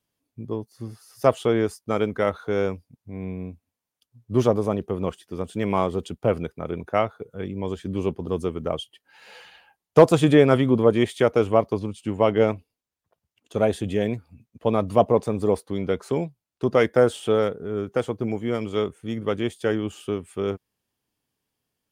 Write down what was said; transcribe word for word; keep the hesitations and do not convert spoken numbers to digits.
bo zawsze jest na rynkach duża doza niepewności, to znaczy nie ma rzeczy pewnych na rynkach i może się dużo po drodze wydarzyć. To, co się dzieje na WIG dwadzieścia, też warto zwrócić uwagę. Wczorajszy dzień, ponad dwa procent wzrostu indeksu. Tutaj też, też o tym mówiłem, że WIG dwadzieścia już w